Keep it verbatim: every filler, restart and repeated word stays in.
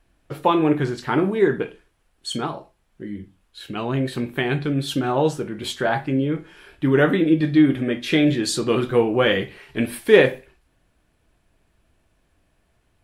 A fun one because it's kind of weird, but smell. Are you smelling some phantom smells that are distracting you? Do whatever you need to do to make changes so those go away. And fifth,